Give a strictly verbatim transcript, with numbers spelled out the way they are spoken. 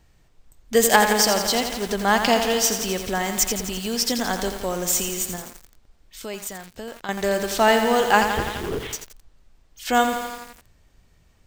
This address object with the M A C address of the appliance can be used in other policies now. For example, under the firewall access rules, from